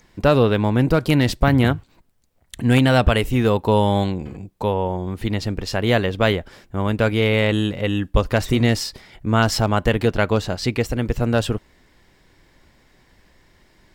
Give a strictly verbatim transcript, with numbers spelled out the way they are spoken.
Dado, de momento aquí en España no hay nada parecido con, con fines empresariales, vaya. De momento aquí el, el podcasting sí. es más amateur que otra cosa. Sí que están empezando a surgir